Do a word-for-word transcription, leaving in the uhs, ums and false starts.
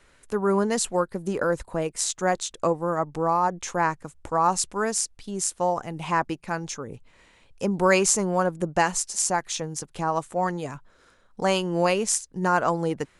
The ruinous work of the earthquake stretched over a broad tract of prosperous, peaceful, and happy country, embracing one of the best sections of California, laying waste not only the